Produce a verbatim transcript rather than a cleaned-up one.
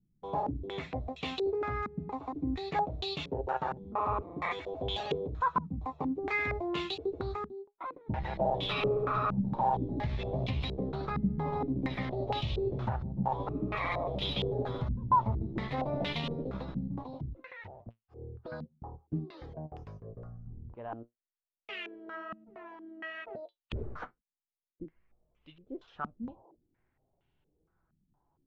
Get on. Did you just shot me?